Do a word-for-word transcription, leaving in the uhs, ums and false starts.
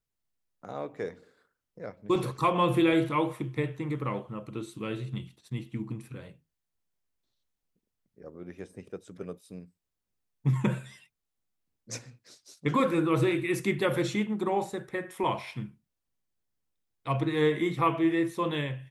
Ah, okay. Ja, nicht Gut, schlecht. kann man vielleicht auch für Petting gebrauchen, aber das weiß ich nicht. Das ist nicht jugendfrei. Ja, würde ich jetzt nicht dazu benutzen. Ja gut, also es gibt ja verschieden große P E T-Flaschen. Aber äh, ich habe jetzt so eine